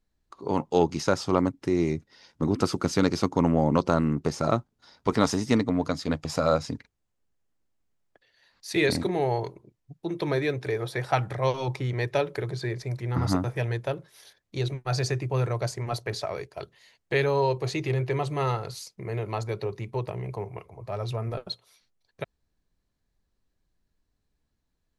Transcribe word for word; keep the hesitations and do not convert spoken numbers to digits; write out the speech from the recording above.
O, o quizás solamente me gustan sus canciones que son como no tan pesadas. Porque no sé si tiene como canciones pesadas, sí. Sí, es Eh, como un punto medio entre, no sé, hard rock y metal, creo que se, se inclina más ajá. hacia el metal y es más ese tipo de rock así más pesado y tal. Pero pues sí, tienen temas más, menos, más de otro tipo también, como, bueno, como todas las bandas.